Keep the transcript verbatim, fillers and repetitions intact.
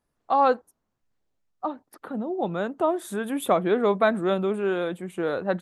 哦哦，可能我们当时就是小学的时候，班主任都是就是他